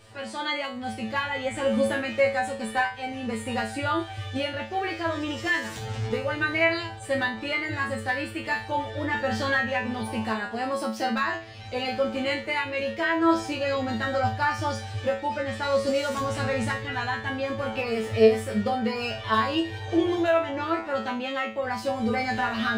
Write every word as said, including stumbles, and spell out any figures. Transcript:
Persona diagnosticada, y es justamente el caso que está en investigación y en República Dominicana. De igual manera se mantienen las estadísticas con una persona diagnosticada. Podemos observar en el continente americano siguen aumentando los casos, preocupa en Estados Unidos. Vamos a revisar Canadá también porque es, es donde hay un número menor, pero también hay población hondureña trabajando.